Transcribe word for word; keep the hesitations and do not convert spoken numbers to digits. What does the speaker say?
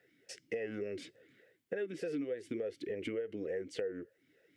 And I know this isn't always the most enjoyable answer,